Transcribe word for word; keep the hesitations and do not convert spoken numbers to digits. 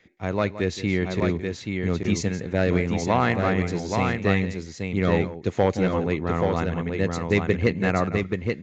I like this here too. I like this here, you know, too. Decent evaluating O line. Ryan says the same thing. You know, default to them on late round O line. I mean, that's they've been hitting that out of they've been hitting.